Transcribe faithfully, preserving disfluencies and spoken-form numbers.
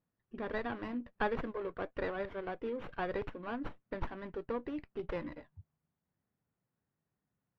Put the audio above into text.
Darrerament ha desenvolupat treballs relatius a drets humans, pensament utòpic i gènere.